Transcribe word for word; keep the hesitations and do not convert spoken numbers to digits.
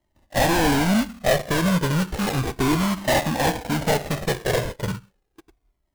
Areolen, bei schönem Blüten und Stelen, haben oft zusätzliche Borsten.